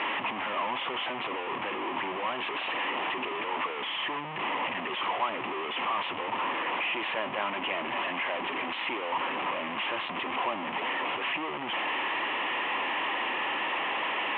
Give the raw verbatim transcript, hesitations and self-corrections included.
and are also sensible that it would be wisest to get it over as soon and as quietly as possible, she sat down again and tried to conceal, by incessant employment, the feelings